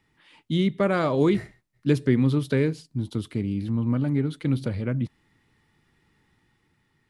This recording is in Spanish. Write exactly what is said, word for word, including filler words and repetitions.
Y para hoy les pedimos a ustedes, nuestros queridísimos malangueros, que nos trajeran